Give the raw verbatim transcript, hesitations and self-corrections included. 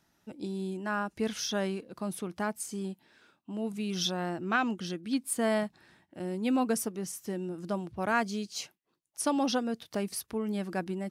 I na pierwszej konsultacji mówi, że mam grzybicę, nie mogę sobie z tym w domu poradzić. Co możemy tutaj wspólnie w gabinecie